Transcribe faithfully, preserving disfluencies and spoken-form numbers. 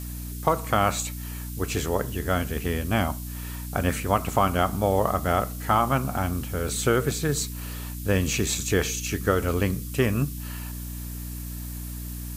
podcast, which is what you're going to hear now. And if you want to find out more about Carmen and her services, then she suggests you go to LinkedIn